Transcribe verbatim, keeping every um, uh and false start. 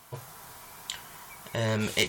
Um, it